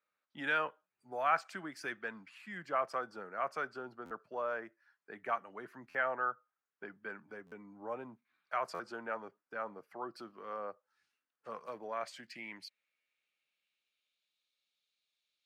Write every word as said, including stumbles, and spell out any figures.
You know, the last two weeks they've been huge outside zone. Outside zone's been their play. They've gotten away from counter. They've been they've been running outside zone down the down the throats of uh, of the last two teams.